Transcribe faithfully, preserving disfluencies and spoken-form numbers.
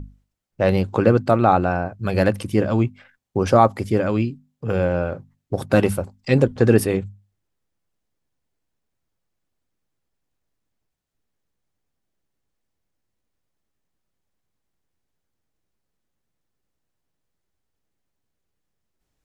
يعني الكلية بتطلع على مجالات كتير قوي وشعب كتير قوي آه، مختلفة. انت بتدرس ايه؟